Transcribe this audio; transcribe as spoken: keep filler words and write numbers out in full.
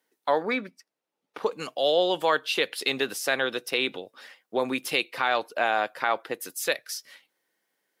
are we putting all of our chips into the center of the table when we take Kyle uh, Kyle Pitts at six?